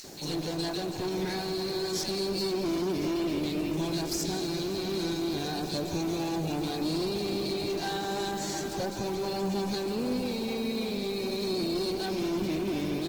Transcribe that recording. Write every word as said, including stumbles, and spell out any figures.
إذ ظلمتم عن شيء منه نفسا فكلوه هنيئا فكلوه هنيئا